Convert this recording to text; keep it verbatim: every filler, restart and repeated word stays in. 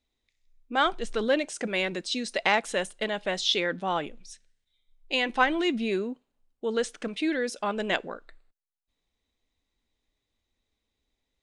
Mount is the Linux command that's used to access N F S shared volumes. And finally, View will list the computers on the network.